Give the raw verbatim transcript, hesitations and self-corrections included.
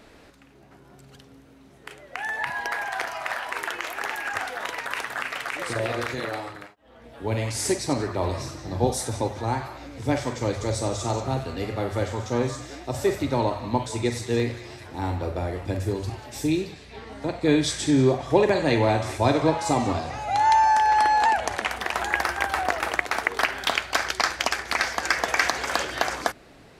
Winning six hundred dollars on the Holst the Full plaque, Professional Choice Dressage saddle pad donated by Professional Choice, a fifty dollar Moxie gift certificate, and a bag of Penfield feed. That goes to Holybell Naywad, five o'clock somewhere.